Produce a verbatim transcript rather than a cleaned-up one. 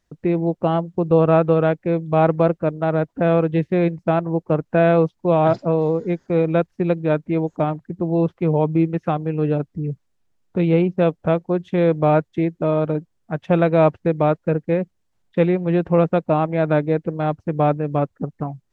होती है, वो काम को दोहरा दोहरा के बार बार करना रहता है, और जैसे इंसान वो करता है उसको आ, अ, एक लत सी लग जाती है वो काम की, तो वो उसकी हॉबी में शामिल हो जाती है। तो यही सब था कुछ बातचीत, और अच्छा लगा आपसे बात करके। चलिए, मुझे थोड़ा सा काम याद आ गया, तो मैं आपसे बाद में बात करता हूँ।